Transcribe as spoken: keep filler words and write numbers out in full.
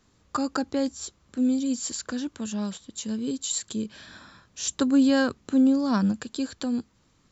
как опять помириться скажи пожалуйста человеческий чтобы я поняла на каких там